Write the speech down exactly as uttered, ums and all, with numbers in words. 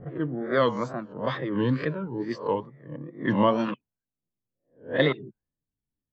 يقعد مثلا في البحر يومين كده ويصطاد، يعني يتمرن. غالي.